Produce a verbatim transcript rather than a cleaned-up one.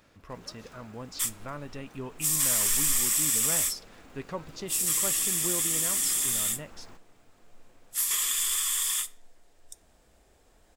Prompted, and once you validate your email, we will do the rest. The competition question will be announced in our next